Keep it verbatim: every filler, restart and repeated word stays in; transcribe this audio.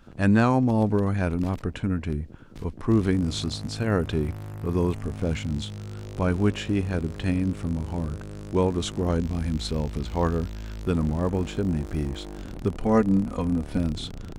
And now Marlborough had an opportunity of proving the sincerity of those professions by which he had obtained from a heart well described by himself as harder than a marble chimney-piece, the pardon of an offense